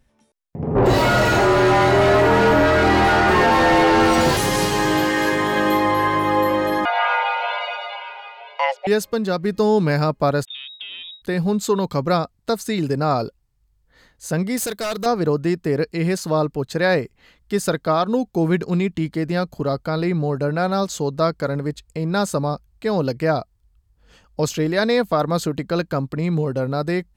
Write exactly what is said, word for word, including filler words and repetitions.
ਇਸ ਪੰਜਾਬੀ ਤੋਂ ਮੈਂ ਹਾਂ ਪਾਰਸ ਤੇ ਹੁਣ ਸੁਣੋ ਖਬਰਾਂ ਤਫਸੀਲ ਦੇ ਨਾਲ। ਸੰਘੀ ਸਰਕਾਰ ਦਾ ਵਿਰੋਧੀ ਧਿਰ ਇਹ ਸਵਾਲ ਪੁੱਛ ਰਿਹਾ ਹੈ ਕਿ ਸਰਕਾਰ ਨੂੰ ਕੋਵਿਡ ਉੱਨੀ ਟੀਕੇ ਦੀਆਂ ਖੁਰਾਕਾਂ ਲਈ ਮੋਡਰਨਾ ਨਾਲ ਸੌਦਾ ਕਰਨ ਵਿੱਚ ਇੰਨਾ ਸਮਾਂ ਕਿਉਂ ਲੱਗਿਆ। ਆਸਟ੍ਰੇਲੀਆ ਨੇ ਫਾਰਮਾਸਿਊਟੀਕਲ ਕੰਪਨੀ ਮੋਡਰਨਾ ਦੇ